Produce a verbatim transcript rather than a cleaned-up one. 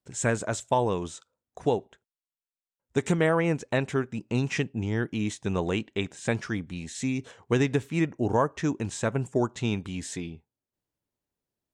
says as follows, quote, "The Cimmerians entered the ancient Near East in the late eighth century B C, where they defeated Urartu in seven fourteen B C.